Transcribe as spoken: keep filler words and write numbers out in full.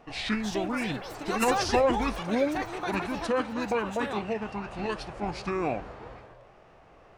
Shane Vereen getting outside with Rule, and a good tackle made by Michael Hubbard, who collects the first down.